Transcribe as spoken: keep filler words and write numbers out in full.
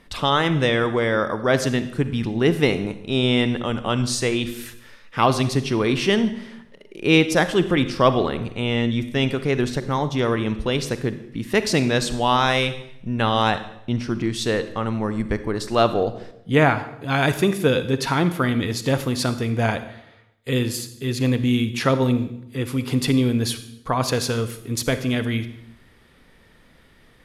time there where a resident could be living in an unsafe housing situation, it's actually pretty troubling. And you think, okay, there's technology already in place that could be fixing this. Why not introduce it on a more ubiquitous level? Yeah, I think the the time frame is definitely something that is is going to be troubling if we continue in this process of inspecting every